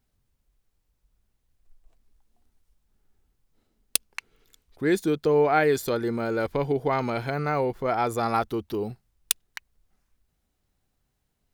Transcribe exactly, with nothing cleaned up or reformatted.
Kristotɔwo ayi sɔlime le ƒeƒoƒoa me hena woƒe azãla toto.